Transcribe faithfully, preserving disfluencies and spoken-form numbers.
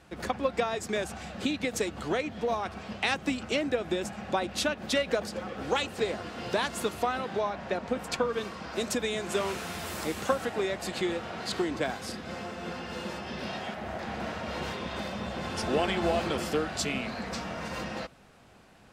A couple of guys miss. He gets a great block at the end of this by Chuck Jacobs right there. That's the final block that puts Turvin into the end zone. A perfectly executed screen pass. twenty-one to thirteen.